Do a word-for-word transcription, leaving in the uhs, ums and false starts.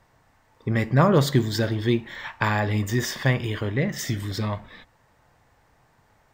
Et maintenant, lorsque vous arrivez à l'indice fin et relais, si vous en